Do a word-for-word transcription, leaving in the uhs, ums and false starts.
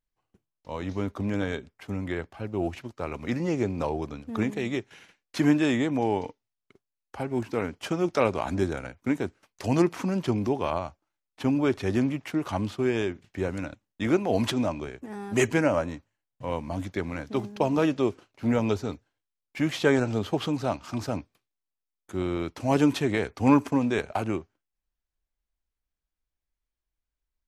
어, 이번에 금년에 주는 게 팔백오십억 달러 뭐 이런 얘기가 나오거든요. 음. 그러니까 이게 지금 현재 이게 뭐 팔백오십 달러면 천억 달러도 안 되잖아요. 그러니까 돈을 푸는 정도가 정부의 재정 지출 감소에 비하면 이건 뭐 엄청난 거예요. 음. 몇 배나 많이 어, 많기 때문에 또 또 한 음. 가지 또 중요한 것은 주식시장이라는 건 속성상 항상 그 통화정책에 돈을 푸는데 아주